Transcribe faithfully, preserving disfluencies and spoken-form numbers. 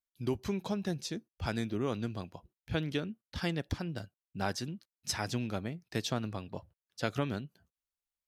높은 컨텐츠 반응도를 얻는 방법, 편견, 타인의 판단, 낮은 자존감에 대처하는 방법. 자, 그러면